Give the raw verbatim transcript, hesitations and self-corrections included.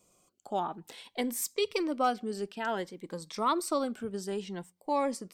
Cool. And speaking about musicality, because drum solo improvisation, of course, it